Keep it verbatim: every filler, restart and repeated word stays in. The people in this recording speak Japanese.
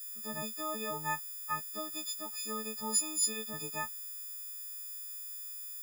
ド大統領が圧倒的得票で当選すると出た。